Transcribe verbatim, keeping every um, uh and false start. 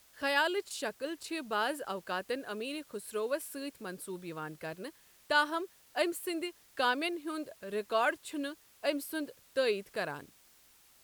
خیالٕچ شکٕل چھِ بعض اوقاتن امیر خسروَس سۭتۍ منسوب یِوان کرنہٕ، تاہم أمۍ سٕنٛدِ کامٮ۪ن ہُنٛد ریکارڈ چھُنہٕ أمۍ سُنٛد تائید کران۔